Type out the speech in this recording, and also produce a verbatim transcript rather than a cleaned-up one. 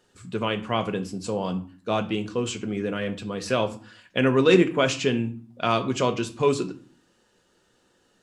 divine providence and so on, God being closer to me than I am to myself. And a related question, uh, which I'll just pose at the,